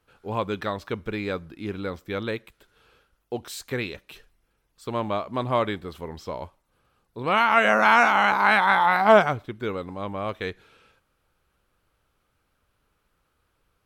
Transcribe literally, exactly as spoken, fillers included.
och hade ganska bred irländsk dialekt och skrek. Så man bara, man hörde inte ens vad de sa. Och så bara, typ det var man bara, okej. Okay.